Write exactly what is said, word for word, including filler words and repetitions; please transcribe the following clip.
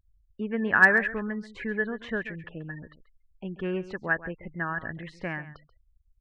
Even the Irishwoman's two little children came out, and gazed at what they could not understand.